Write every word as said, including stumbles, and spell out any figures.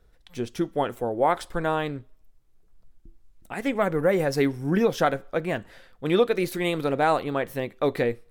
just two point four walks per nine. I think Robbie Ray has a real shot of, again, when you look at these three names on a ballot, you might think, okay,